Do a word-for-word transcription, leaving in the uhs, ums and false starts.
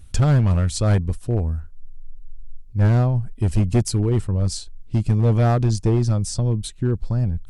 time on our side before. Now, if he gets away from us, he can live out his days on some obscure planet,